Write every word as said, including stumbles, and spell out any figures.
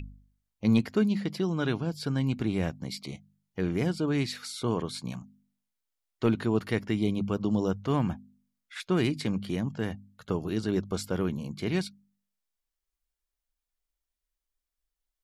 Никто не хотел нарываться на неприятности, ввязываясь в ссору с ним. Только вот как-то я не подумал о том, что этим кем-то, кто вызовет посторонний интерес,